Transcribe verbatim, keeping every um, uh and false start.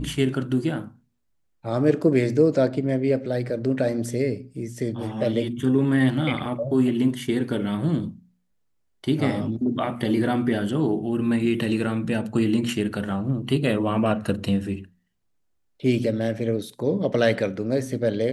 Share कर दूं क्या? हाँ मेरे को भेज दो ताकि मैं भी अप्लाई कर दूं टाइम से, इससे हाँ पहले। ये चलो, मैं ना आपको ये लिंक शेयर कर रहा हूँ। ठीक है, हाँ मतलब आप टेलीग्राम पे आ जाओ और मैं ये टेलीग्राम पे आपको ये लिंक शेयर कर रहा हूँ। ठीक है, वहाँ बात करते हैं फिर। ठीक है, मैं फिर उसको अप्लाई कर दूंगा इससे पहले।